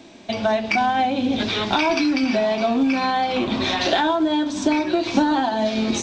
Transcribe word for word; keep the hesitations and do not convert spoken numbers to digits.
Fight, fight, arguing back all night, but I'll never sacrifice.